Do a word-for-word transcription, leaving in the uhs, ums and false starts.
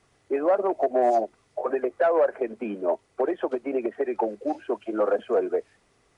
Eduardo, como con el Estado argentino, por eso que tiene que ser el concurso quien lo resuelve.